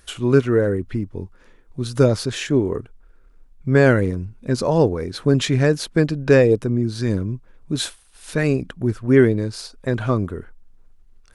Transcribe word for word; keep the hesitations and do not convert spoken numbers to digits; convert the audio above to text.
to literary people was thus assured. Marian, as always, when she had spent a day at the museum, was faint with weariness and hunger.